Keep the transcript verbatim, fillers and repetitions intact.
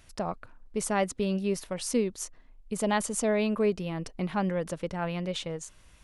Stock, besides being used for soups, is a necessary ingredient in hundreds of Italian dishes.